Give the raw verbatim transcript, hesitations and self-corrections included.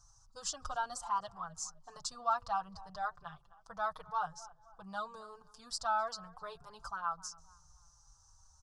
Lucian put on his hat at once, and the two walked out into the dark night, for dark it was, with no moon, few stars, and a great many clouds.